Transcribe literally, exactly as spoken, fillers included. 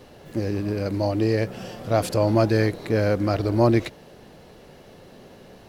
مانع رفت آمد مردمانی